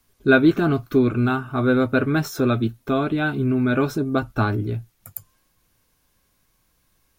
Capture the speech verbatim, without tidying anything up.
La vita notturna aveva permesso la vittoria in numerose battaglie.